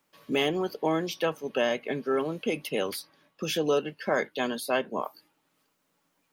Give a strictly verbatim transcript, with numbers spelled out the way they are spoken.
Man with orange duffel bag and girl in pigtails push a loaded cart down a sidewalk.